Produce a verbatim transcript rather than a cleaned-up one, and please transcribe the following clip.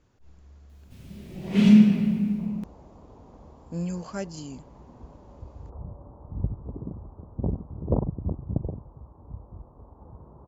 не уходи